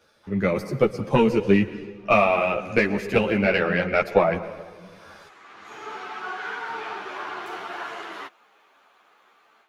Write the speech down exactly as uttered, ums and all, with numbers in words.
ghosts, but supposedly uh, they were still in that area, and that's why.